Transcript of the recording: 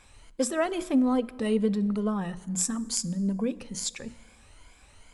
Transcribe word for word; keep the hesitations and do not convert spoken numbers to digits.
Is there anything like David and Goliath and Samson in the Greek history?